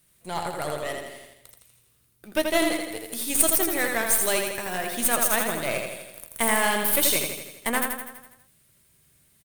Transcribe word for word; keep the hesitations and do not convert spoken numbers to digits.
not irrelevant. But then he slips in paragraphs like uh, he's outside one day and fishing, and I'm